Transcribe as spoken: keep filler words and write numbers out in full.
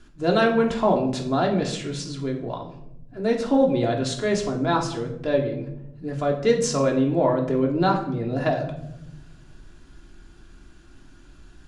Then I went home to my mistress's wigwam, and they told me I disgraced my master with begging, and if I did so any more, they would knock me in the head.